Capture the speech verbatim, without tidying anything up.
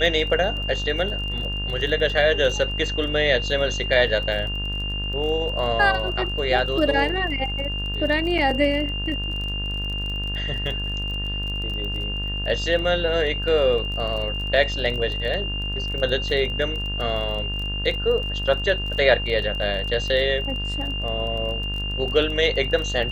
मैं नहीं पढ़ा एच टी एम एल, मुझे लगा शायद सबके स्कूल में एच टी एम एल सिखाया जाता है। वो आ, हाँ, आपको याद हो तो पुराना है, पुरानी याद है। जी जी जी एच टी एम एल एक टेक्स्ट लैंग्वेज है जिसकी मदद से एकदम एक स्ट्रक्चर तैयार किया जाता है। जैसे अच्छा। गूगल में एकदम सेंटर